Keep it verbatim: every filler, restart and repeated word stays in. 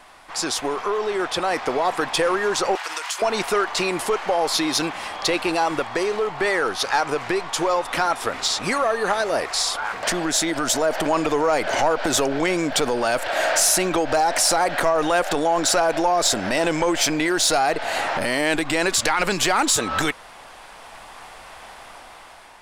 Where earlier tonight the Wofford Terriers opened the twenty thirteen football season taking on the Baylor Bears out of the Big twelve Conference. Here are your highlights. Two receivers left, one to the right. Harp is a wing to the left. Single back, sidecar left alongside Lawson. Man in motion near side. And again, it's Donovan Johnson. Good.